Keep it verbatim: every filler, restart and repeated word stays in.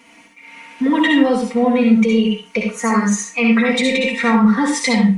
Morton was born in Dade, Texas, and graduated from Houston